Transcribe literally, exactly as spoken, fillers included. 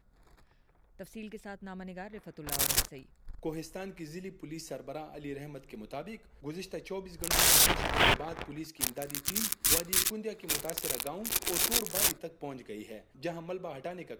तफसील के साथ नामानिगार रिफतुल्लाह और सही। कोहिस्तान की जिली पुलिस सरबरा अली रहमत के मुताबिक गुज़िश्ता चौबीस घंटों के बाद पुलिस की इमदादी टीम वादी कुंदिया के मुतासरा गाँव ओतूर बारी तक पहुँच गई है, जहाँ मलबा हटाने का